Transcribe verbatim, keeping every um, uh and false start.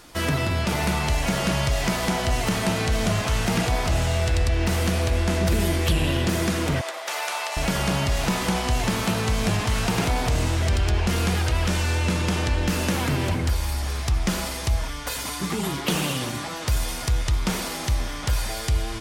B K.